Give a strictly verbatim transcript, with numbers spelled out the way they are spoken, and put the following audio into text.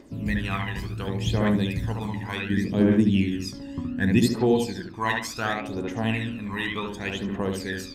many arguments with dogs showing these problem behaviours over the years, and this course is a great start to the training and rehabilitation process